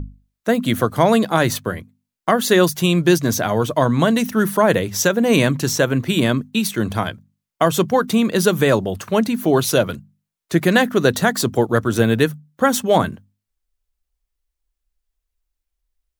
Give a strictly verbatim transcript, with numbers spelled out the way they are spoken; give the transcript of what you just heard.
Thank you for calling iSpring. Our sales team business hours are Monday through Friday, seven a.m. to seven p.m. Eastern Time. Our support team is available twenty-four seven. To connect with a tech support representative, press one.